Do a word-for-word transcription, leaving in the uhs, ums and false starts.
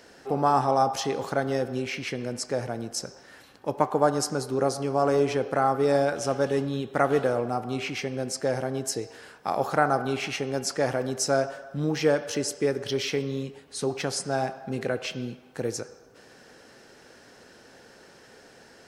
pomáhala při ochraně vnější schengenské hranice. Opakovaně jsme zdůrazňovali, že právě zavedení pravidel na vnější schengenské hranici a ochrana vnější schengenské hranice může přispět k řešení současné migrační krize.